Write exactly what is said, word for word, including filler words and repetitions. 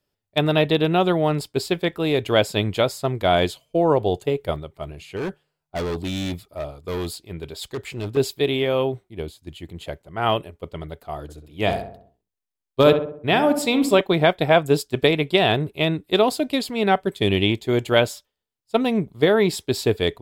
And then I did another one specifically addressing Just Some Guy's horrible take on the Punisher. I will leave uh, those in the description of this video, you know, so that you can check them out and put them in the cards at the end. But now it seems like we have to have this debate again, and it also gives me an opportunity to address something very specific